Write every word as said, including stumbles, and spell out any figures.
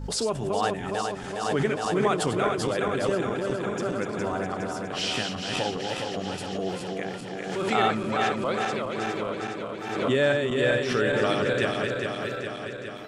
Also have a line out. We're gonna, we might talk about it later. Line out is shambolic almost all of the game. Um, yeah, yeah, yeah, true.